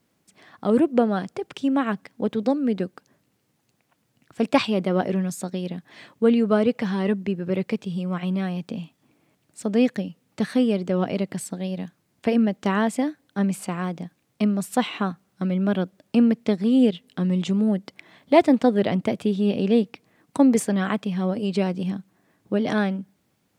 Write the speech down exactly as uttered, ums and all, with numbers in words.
أو ربما تبكي معك وتضمدك. فلتحيا دوائرنا الصغيرة وليباركها ربي ببركته وعنايته. صديقي، تخير دوائرك الصغيرة، فإما التعاسة أم السعادة، إما الصحة أم المرض، إما التغيير أم الجمود. لا تنتظر أن تأتي هي إليك، قم بصناعتها وإيجادها. والآن